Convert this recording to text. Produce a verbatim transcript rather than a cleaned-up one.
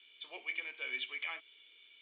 So what we're going to do is we're going